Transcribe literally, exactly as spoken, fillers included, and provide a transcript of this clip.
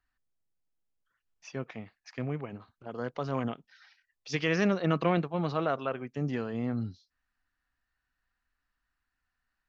Sí, ok. Es que muy bueno. La verdad me pasa bueno. Si quieres, en, en otro momento podemos hablar largo y tendido de, mm,